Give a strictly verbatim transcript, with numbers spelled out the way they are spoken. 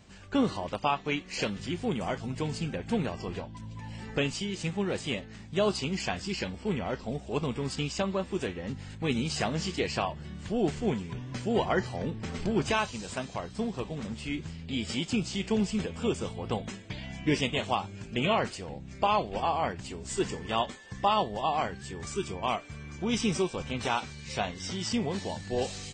更好地发挥省级妇女儿童中心的重要作用。本期行风热线邀请陕西省妇女儿童活动中心相关负责人为您详细介绍服务妇女、服务儿童、服务家庭的三块综合功能区以及近期中心的特色活动。热线电话零二九八五二二九四九幺八五二二九四九二，微信搜索添加陕西新闻广播。